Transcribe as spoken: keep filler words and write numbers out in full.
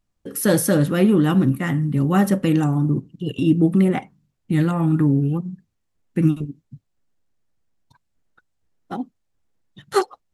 เสิร์ชเสิร์ชไว้อยู่แล้วเหมือนกันเดี๋ยวว่าจะไปลองดูตัวอีบุ๊กนี่แหละเดี๋ยวลองดูว่าเป็นยังไง